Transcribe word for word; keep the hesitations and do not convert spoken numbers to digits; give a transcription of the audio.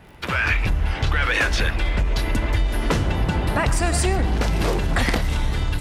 Back. Grab a headset. Back so soon?